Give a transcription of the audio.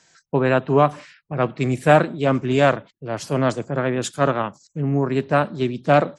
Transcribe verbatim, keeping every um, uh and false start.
Oberatúa para optimizar y ampliar las zonas de carga y descarga en Murrieta y evitar